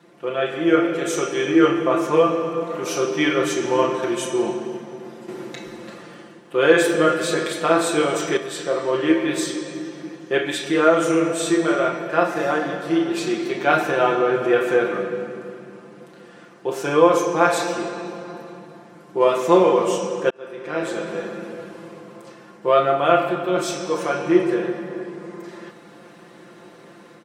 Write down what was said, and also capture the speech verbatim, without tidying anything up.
των Αγίων και σωτηρίων παθών του Σωτήρος ημών Χριστού. Το αίσθημα της εκστάσεως και της χαρμολύπης επισκιάζουν σήμερα κάθε άλλη κίνηση και κάθε άλλο ενδιαφέρον. Ο Θεός πάσχει, ο αθώος καταδικάζεται, ο αναμάρτητος συκοφαντείται,